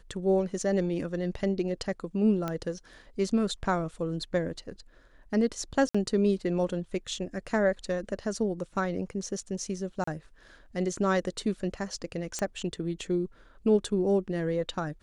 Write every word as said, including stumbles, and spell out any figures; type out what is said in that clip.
to warn his enemy of an impending attack of moonlighters is most powerful and spirited, and it is pleasant to meet in modern fiction a character that has all the fine inconsistencies of life, and is neither too fantastic an exception to be true, nor too ordinary a type